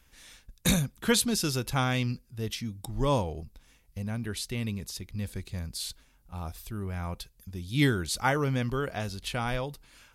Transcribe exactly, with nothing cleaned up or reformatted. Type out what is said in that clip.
Christmas is a time that you grow in understanding its significance uh, throughout the years. I remember as a child